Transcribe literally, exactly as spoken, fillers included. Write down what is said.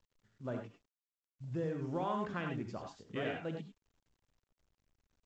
like the wrong kind of exhausted, right? Yeah. Like